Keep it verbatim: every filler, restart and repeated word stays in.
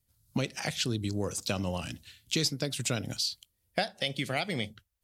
might actually be worth down the line. Jason, thanks for joining us. Yeah, thank you for having me.